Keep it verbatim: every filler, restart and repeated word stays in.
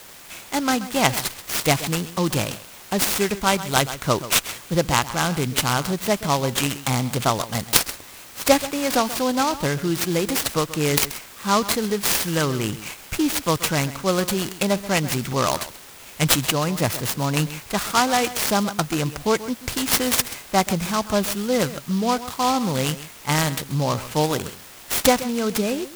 And my guest, Stephanie O'Day, a certified life coach with a background in childhood psychology and development. Stephanie is also an author whose latest book is How to Live Slowly, Peaceful Tranquility in a Frenzied World. And she joins us this morning to highlight some of the important pieces that can help us live more calmly and more fully. Stephanie O'Day,